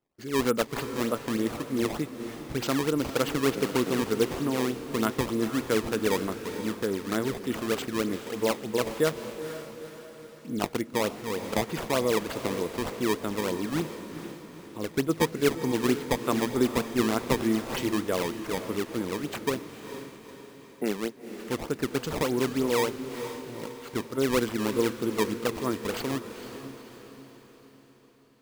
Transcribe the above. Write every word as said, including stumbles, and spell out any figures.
že takto sa to len takto miesi, je samozrejme strašne dôležité kvôli tomu, že väčšinou to nákazy nevznikajú všade rovnako. Vznikajú v najhustejších zašídených obla, oblastiach, napríklad v Bratislave, lebo sa tam veľa cestí, je tam veľa ľudí, ale keď do toho príde k tomu mobilita, tá mobilita tie nákazy šíri ďalej, čo akože úplne logické. V podstate to, čo sa urobilo v tej prvej verzii modelu, ktorý bol vypracovaný pre Slovensko,